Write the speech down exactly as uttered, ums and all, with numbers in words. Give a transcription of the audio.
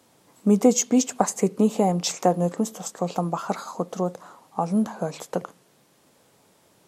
Мэдээж би ч бас тэднийхээ амжилтаар нулимс туслуулан бахархах өдрүүд олон тохиолддог.